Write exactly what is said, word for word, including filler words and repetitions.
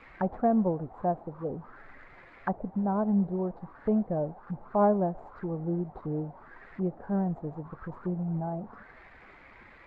I trembled excessively. I could not endure to think of, and far less to allude to, the occurrences of the preceding night.